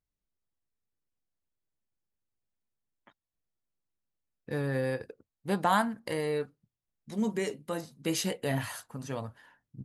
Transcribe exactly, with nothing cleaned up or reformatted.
Ee, ve ben e, bunu be, ba- beşe eh, konuşamadım.